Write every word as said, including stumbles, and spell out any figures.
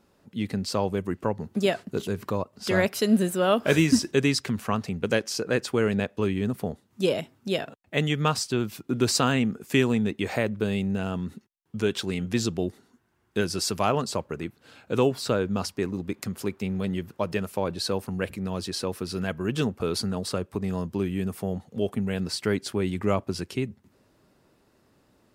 you can solve every problem yep. that they've got. So directions as well. it is it is confronting, but that's that's wearing that blue uniform. Yeah, yeah. And you must have the same feeling that you had been um, virtually invisible as a surveillance operative. It also must be a little bit conflicting when you've identified yourself and recognised yourself as an Aboriginal person, also putting on a blue uniform, walking around the streets where you grew up as a kid.